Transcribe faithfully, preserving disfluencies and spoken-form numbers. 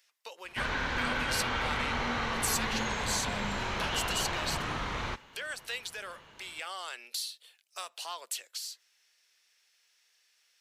But when you're outing somebody with sexual assault, that's disgusting. There are things that are beyond uh, politics.